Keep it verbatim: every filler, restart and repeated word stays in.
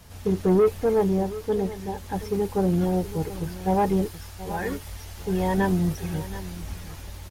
El proyecto Realidad Conecta ha sido coordinado por Gustavo Ariel Schwartz y Ana Münzenberg.